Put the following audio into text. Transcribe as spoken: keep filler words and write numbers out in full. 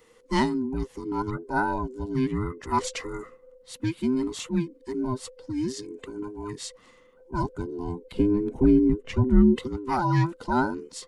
And with another bow, the leader addressed her, speaking in a sweet and most pleasing tone of voice. Welcome, O King and Queen of Children, to the Valley of Clans.